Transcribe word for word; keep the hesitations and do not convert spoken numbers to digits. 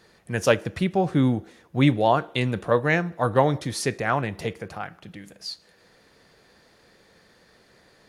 And it's like the people who we want in the program are going to sit down and take the time to do this.